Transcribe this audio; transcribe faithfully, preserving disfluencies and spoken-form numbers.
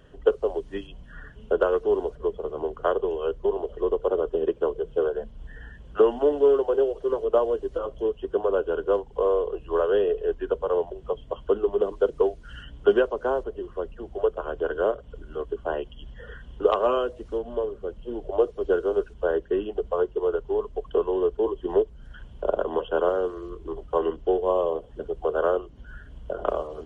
درته مودي دا ټول مسلو سره زمون کار دی ټول مسلو د پرده تحریک راوځي شوی دی نو موږ باندې وختونه خدا و چې تاسو چې کومه دا جرګه جوړوي د دې لپاره موږ تاسو خپل نمونه هم درکو نو بیا په کار کې وفاقي حکومت هغه جرګه نوټیفای کی نو هغه چې کومه وفاقي حکومت په جرګه نوټیفای کوي نو په کې به د ټول پښتنو د ټول سیمو مشران قانون پوها خدمتګاران